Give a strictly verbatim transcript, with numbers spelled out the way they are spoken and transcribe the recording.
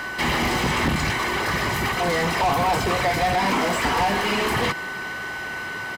Ayan po ang ating kaganahan sa ating